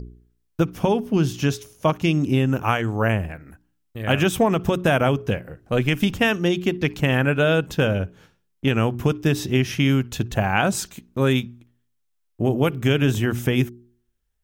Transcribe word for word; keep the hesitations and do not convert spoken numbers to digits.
The Pope was just fucking in Iran. Yeah. I just want to put that out there. Like, if he can't make it to Canada to, you know, put this issue to task, like, what, what good is your faith?